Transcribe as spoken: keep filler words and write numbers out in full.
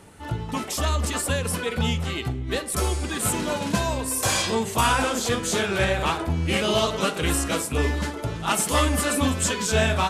Tu kształcie ser z pierniki, więc kup, gdy sunął nos. Faro się przelewa i logo tryska znów, a słońce znów przygrzewa.